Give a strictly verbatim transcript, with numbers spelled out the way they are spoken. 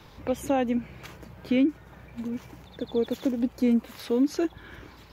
посадим. Тут тень. Такое, кто любит тень, тут солнце.